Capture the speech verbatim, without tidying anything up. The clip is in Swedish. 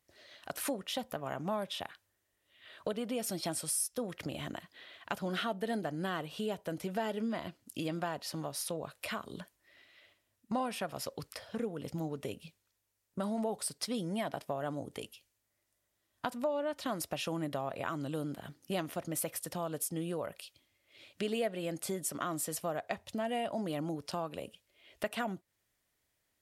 Att fortsätta vara Marcia. Och det är det som känns så stort med henne. Att hon hade den där närheten till värme i en värld som var så kall. Marcia var så otroligt modig. Men hon var också tvingad att vara modig. Att vara transperson idag är annorlunda jämfört med sextiotalets New York. Vi lever i en tid som anses vara öppnare och mer mottaglig. Där kamp